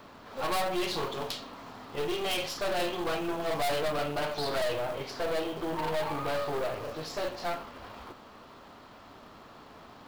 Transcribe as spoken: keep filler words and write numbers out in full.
अब आप ये सोचो, यदि मैं x का वैल्यू वन लूंगा, y का वन बाय फोर आएगा, x का वैल्यू टू लूंगा, टू बाय फोर आएगा। तो इससे अच्छा